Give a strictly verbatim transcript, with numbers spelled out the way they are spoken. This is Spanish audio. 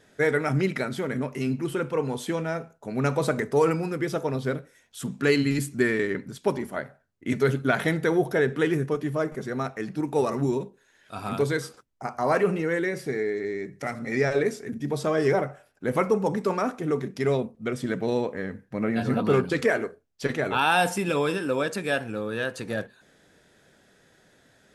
Debe tener unas mil canciones, ¿no? E incluso le promociona como una cosa que todo el mundo empieza a conocer, su playlist de, de Spotify. Y entonces la gente busca el playlist de Spotify que se llama El Turco Barbudo. Ajá. Entonces, a, a varios niveles eh, transmediales, el tipo sabe llegar. Le falta un poquito más, que es lo que quiero ver si le puedo eh, poner bien Dale una encima, pero mano. chequéalo, chequéalo. Ah, sí, lo voy, a- lo voy a chequear, lo voy a chequear.